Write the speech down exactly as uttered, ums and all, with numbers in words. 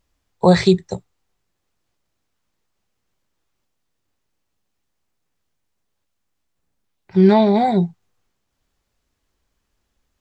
o Egipto? No,